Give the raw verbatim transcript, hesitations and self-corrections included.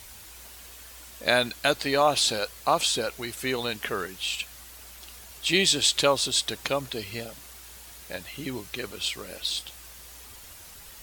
And at the offset, offset, we feel encouraged. Jesus tells us to come to him, and he will give us rest.